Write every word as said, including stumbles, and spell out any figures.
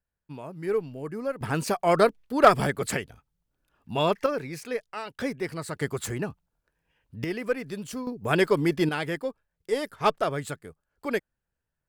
म मेरो मोड्युलर भान्सा अर्डर पुरा भएको छैन। म त रिसले आँखै देख्न सकेको छुइनँ। डेलिभरी दिन्छु भनेको मिति नाघेको एक हप्ता भइसक्यो। कुनै